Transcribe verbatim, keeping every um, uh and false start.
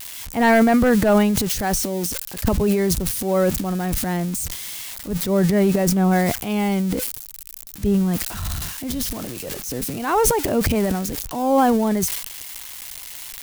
And I remember going to Trestles a couple years before with one of my friends, with Georgia, you guys know her, and being like, oh, I just want to be good at surfing. And I was like, okay then. I was like, all I want is